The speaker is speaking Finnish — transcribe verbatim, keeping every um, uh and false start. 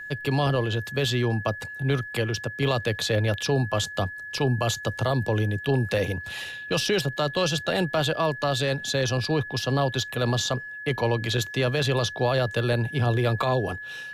Kaikki mahdolliset vesijumpat nyrkkeilystä pilatekseen ja zumpasta, zumbasta trampoliinitunteihin. Jos syystä tai toisesta en pääse altaaseen, seison suihkussa nautiskelemassa ekologisesti ja vesilaskua ajatellen ihan liian kauan.